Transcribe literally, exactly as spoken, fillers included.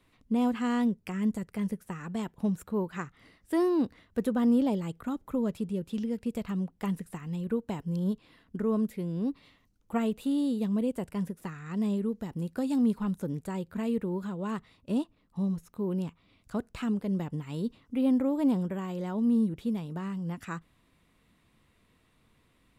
แนวทางการจัดการศึกษาแบบโฮมสคูลค่ะซึ่งปัจจุบันนี้หลายๆครอบครัวทีเดียวที่เลือกที่จะทำการศึกษาในรูปแบบนี้รวมถึงใครที่ยังไม่ได้จัดการศึกษาในรูปแบบนี้ก็ยังมีความสนใจใคร่รู้ค่ะว่าเอ๊ะโฮมสคูลเนี่ยเขาทำกันแบบไหนเรียนรู้กันอย่างไรแล้วมีอยู่ที่ไหนบ้างนะคะ